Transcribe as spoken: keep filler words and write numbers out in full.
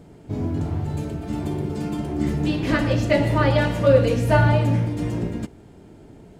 Wie kann ich denn feiern fröhlich sein?